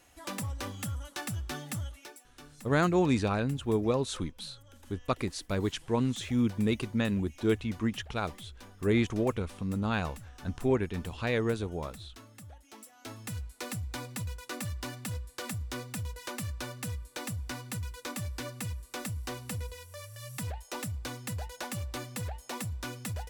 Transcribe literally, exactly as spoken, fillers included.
Around all these islands were well sweeps, with buckets by which bronze-hued naked men with dirty breech clouts raised water from the Nile and poured it into higher reservoirs.